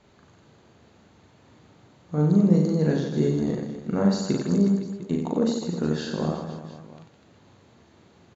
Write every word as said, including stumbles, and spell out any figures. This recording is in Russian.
у нины день рождения настик миг и кости пришла